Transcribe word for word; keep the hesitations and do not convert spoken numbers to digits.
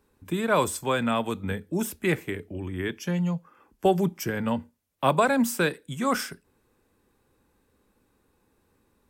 tirao svoje navodne uspjehe u liječenju povučeno, a barem se još